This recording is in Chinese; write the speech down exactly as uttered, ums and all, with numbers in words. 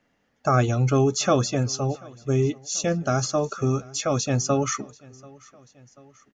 大洋洲鞘线骚为仙达骚科鞘线骚属。